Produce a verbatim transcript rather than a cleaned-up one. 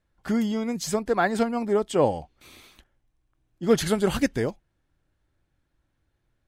그 이유는 지선 때 많이 설명드렸죠. 이걸 직선제로 하겠대요?